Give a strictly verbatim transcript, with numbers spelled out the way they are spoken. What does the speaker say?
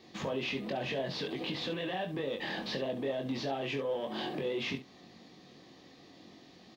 fuori città, cioè chi suonerebbe sarebbe a disagio per i cittadini